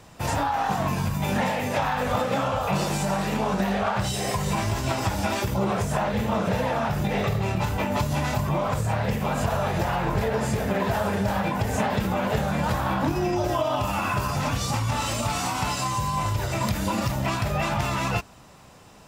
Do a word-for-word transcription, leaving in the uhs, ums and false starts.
Me cargo yo. Hoy salimos de debate. Hoy salimos de debate. Hoy salimos a bailar, pero siempre la verdad es que salimos a levantar.